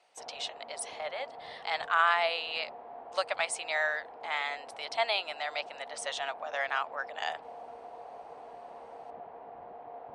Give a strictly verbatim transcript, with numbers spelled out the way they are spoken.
Citation is headed, and I look at my senior and the attending, and they're making the decision of whether or not we're going to